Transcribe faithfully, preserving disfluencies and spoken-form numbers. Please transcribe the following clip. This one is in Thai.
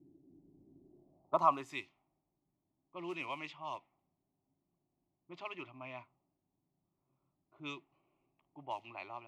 ก็ทำเลยสิ ก็รู้นี่ว่าไม่ชอบ ไม่ชอบแล้วอยู่ทำไมอะ? คือ กูบอกมึงหลายรอบแล้ว